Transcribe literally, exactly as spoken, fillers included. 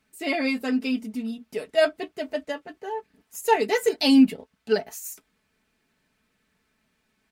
series I'm going to do. So, there's an angel, Bliss.